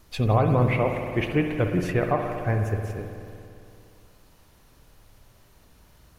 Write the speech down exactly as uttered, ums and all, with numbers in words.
Nationalmannschaft bestritt er bisher acht Einsätze.